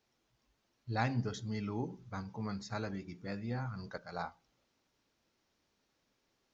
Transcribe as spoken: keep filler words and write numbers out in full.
L'any dos mil u vam començar la Viquipèdia en català.